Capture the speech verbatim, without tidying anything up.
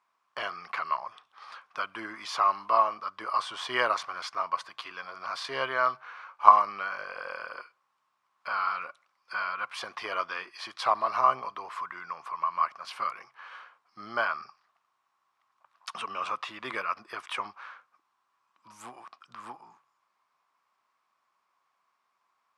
en kanal. Där du i samband, att du associeras med den snabbaste killen i den här serien. Han eh, är eh, representerar dig i sitt sammanhang och då får du någon form av marknadsföring. Men som jag sa tidigare, att eftersom v- v-